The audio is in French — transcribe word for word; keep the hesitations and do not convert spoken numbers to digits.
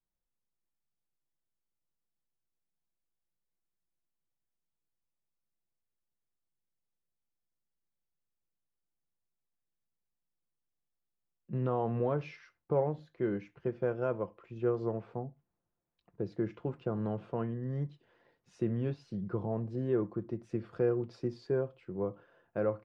Non, moi je pense que je préférerais avoir plusieurs enfants parce que je trouve qu'un enfant unique, c'est mieux s'il grandit aux côtés de ses frères ou de ses sœurs, tu vois. Alors